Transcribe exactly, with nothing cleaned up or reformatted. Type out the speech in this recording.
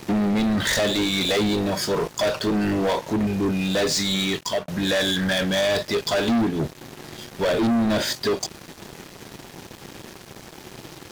من خليلين فرقة وكل الذي قبل الممات قليل وإن افتق